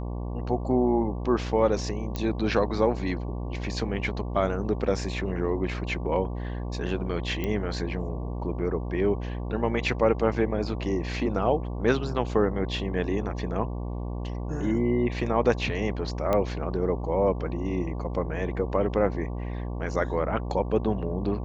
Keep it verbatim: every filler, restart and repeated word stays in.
um pouco por fora, assim, de, dos jogos ao vivo. Dificilmente eu tô parando pra assistir um jogo de futebol, seja do meu time, ou seja um clube europeu. Normalmente eu paro pra ver mais o que? Final, mesmo se não for meu time ali na final. E final da Champions, tal, final da Eurocopa ali, Copa América, eu paro pra ver. Mas agora a Copa do Mundo